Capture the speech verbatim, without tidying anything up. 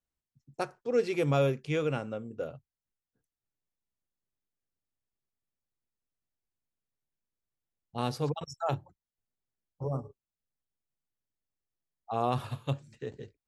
딱 부러지게 막 기억은 안 납니다. 아, 소방사. 소방. 아, 네.